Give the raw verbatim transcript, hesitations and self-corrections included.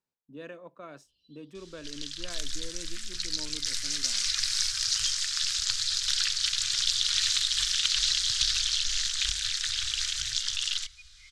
Jeere Okas nde Diourbel ene jeeya e jeereji ɓurɗi mawnude e Sénégal.